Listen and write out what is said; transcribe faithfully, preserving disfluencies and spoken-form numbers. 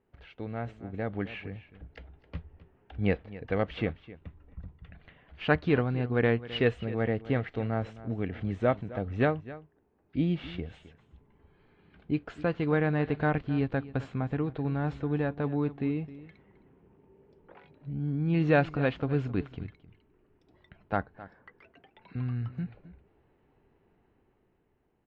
что у нас угля больше... Нет, это вообще... Шокирован, я говоря, честно говоря, тем, что у нас уголь внезапно так взял и исчез. И, кстати говоря, на этой карте я так посмотрю, то у нас угля-то будет и... Нельзя сказать, что в избытке. Так. Угу.